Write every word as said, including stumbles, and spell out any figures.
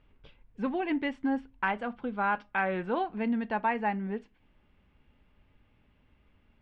Sowohl im Business als auch privat. Also, wenn du mit dabei sein willst,